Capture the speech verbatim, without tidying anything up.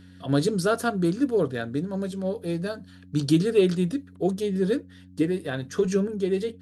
Amacım zaten belli bu arada, yani benim amacım o evden bir gelir elde edip o gelirin gele, yani çocuğumun gelecek